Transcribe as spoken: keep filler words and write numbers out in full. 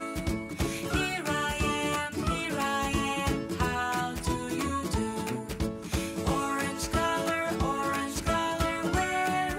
Here I am, here I am, how do you do? Orange color, orange color, where